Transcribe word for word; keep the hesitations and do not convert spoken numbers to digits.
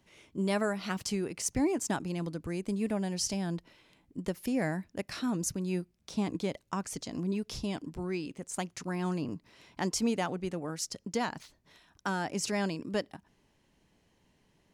never have to experience not being able to breathe, then you don't understand the fear that comes when you can't get oxygen, when you can't breathe. It's like drowning. And to me, that would be the worst death, uh, is drowning. But